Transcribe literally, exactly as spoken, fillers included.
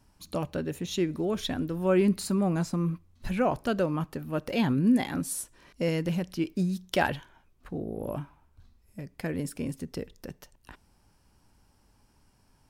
startade för tjugo år sedan, då var det ju inte så många som pratade om att det var ett ämne ens. Det hette ju I C A R på Karolinska institutet.